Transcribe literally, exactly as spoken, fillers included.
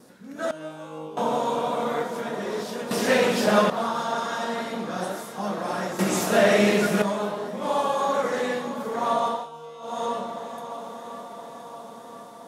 No more tradition, change shall bind us, arise these slaves, no more in thrall.